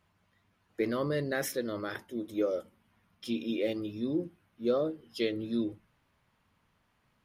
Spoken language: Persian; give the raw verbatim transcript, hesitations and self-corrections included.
به نام نسل نامحدود یا جی ای ان یو یا ژن یو